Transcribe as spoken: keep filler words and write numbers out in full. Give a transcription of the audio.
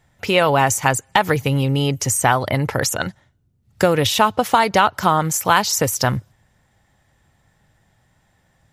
P O S has everything you need to sell in person. Go to shopify.com slash system.